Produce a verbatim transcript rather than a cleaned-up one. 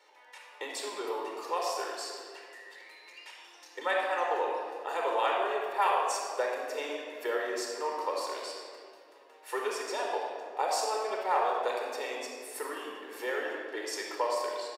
into little clusters. In my panel below, I have a library of palettes that contain various node clusters. For this example, I've selected a palette that contains three very basic clusters.